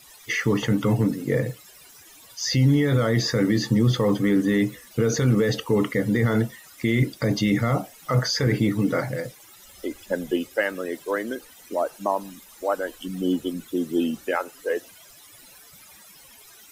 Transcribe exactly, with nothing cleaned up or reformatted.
शोषण तो ਹੁੰਦੀ ਹੈ। Senior right service new south Wales ਦੇ ਰਸਲ ਵੈਸਟਕੋਟ ਕਹਿੰਦੇ ਹਨ ਕਿ ਅਜਿਹਾ ਅਕਸਰ ਹੀ ਹੁੰਦਾ ਹੈ। It can be family agreement, like mum, why don't you move into the downstairs